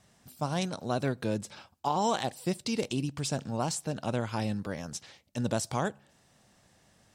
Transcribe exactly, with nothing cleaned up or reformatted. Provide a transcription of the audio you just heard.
fine leather goods, all at fifty to eighty percent less than other high-end brands. And the best part?